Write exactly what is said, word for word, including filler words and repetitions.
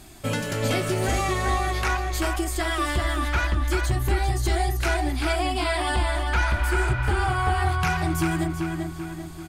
If you ride, check your stride. Ditch your friends, just come and hang out. To the bar and to the, to the, to the.